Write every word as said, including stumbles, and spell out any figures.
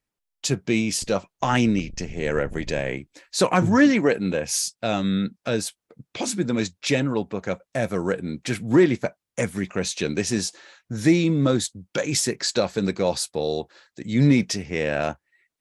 to be stuff I need to hear every day. So I've really written this um, as possibly the most general book I've ever written, just really for every Christian. This is the most basic stuff in the gospel that you need to hear